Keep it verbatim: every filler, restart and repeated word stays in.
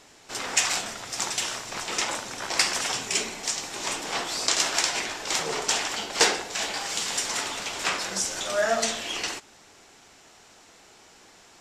Twist that around.